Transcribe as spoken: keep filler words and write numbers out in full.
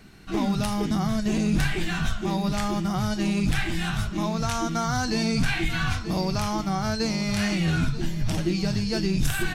مولانا علي مولانا علي مولانا علي مولانا علي علي علي علي